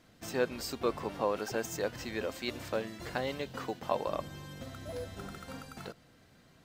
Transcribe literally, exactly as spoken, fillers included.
Sie hat eine Super Co-Power, das heißt, sie aktiviert auf jeden Fall keine Co-Power.